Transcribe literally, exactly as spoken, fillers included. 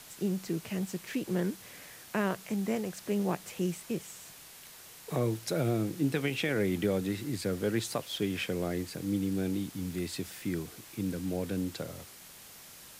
into cancer treatment, uh, and then explain what TACE is. Well, uh, interventional radiology is a very subspecialized, minimally invasive field in the modern uh,